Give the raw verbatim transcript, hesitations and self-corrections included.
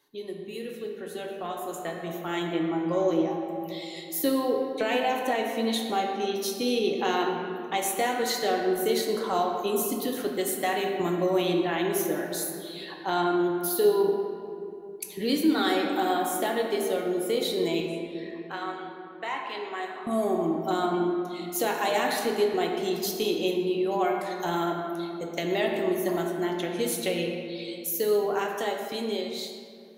you know, beautifully preserved fossils that we find in Mongolia. So right after I finished my PhD, um, I established an organization called Institute for the Study of Mongolian Dinosaurs. Um, so the reason I uh, started this organization is um, back in my home, um, so I actually did my PhD in New York um, at the American Museum of Natural History. So after I finished,